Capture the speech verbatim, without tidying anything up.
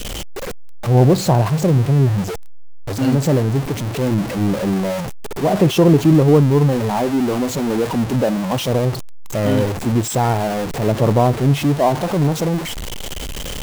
هو بص على حسب المكان اللي هنزل. بس انا مثلا لو نزلت في مكان ال ال وقت الشغل فيه اللي هو النورمال العادي اللي هو مثلا وليكن بتبدا من عشرة آه تيجي الساعه ثلاثة أربعة تمشي، فاعتقد مثلا